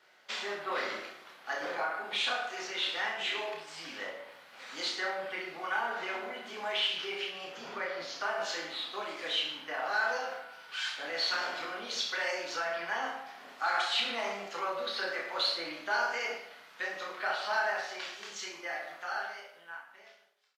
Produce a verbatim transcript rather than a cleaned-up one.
de doi, adică acum șaptezeci de ani și opt zile. Este un tribunal de ultimă și definitivă instanță istorică și literară care s-a întrunit spre a examina acțiunea introdusă de posteritate pentru casarea sentinței de achitare